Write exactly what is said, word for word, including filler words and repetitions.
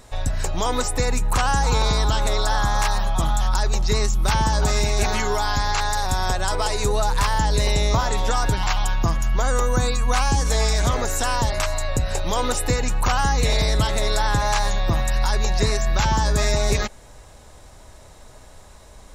Mama steady crying, I can't lie. Uh, I be just vibing. If you ride, I buy you an island. Body dropping, uh, murder rate rising, homicide. Mama steady crying, I can't lie. Uh, I be just vibing.